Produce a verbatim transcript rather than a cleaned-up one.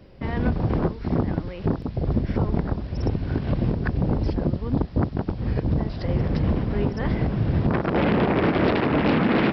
En hoofdfinale foam zone. There's David taking a breather.